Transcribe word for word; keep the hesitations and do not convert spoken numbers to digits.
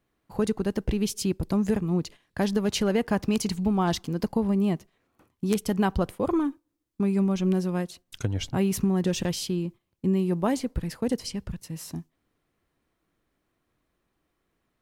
в ходе куда-то привести, потом вернуть, каждого человека отметить в бумажке, но такого нет. Есть одна платформа, мы ее можем называть, конечно, АИС «Молодежь России», и на ее базе происходят все процессы.